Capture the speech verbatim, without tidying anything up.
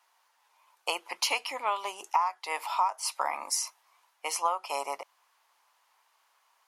A particularly active hot springs is located